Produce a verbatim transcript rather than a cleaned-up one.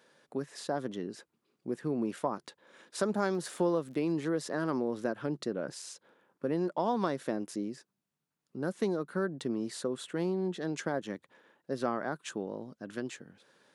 with savages, with whom we fought, sometimes full of dangerous animals that hunted us. But in all my fancies, nothing occurred to me so strange and tragic as our actual adventures.